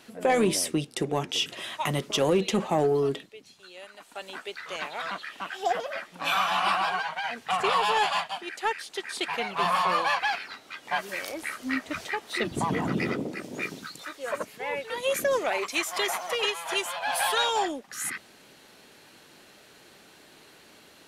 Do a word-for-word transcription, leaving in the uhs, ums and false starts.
Very sweet to watch and a joy to hold. A bit here and a funny bit there. And Theodore, you touched a chicken before. Yes, I need to touch him. Very no, he's all right. He's just he's he's so.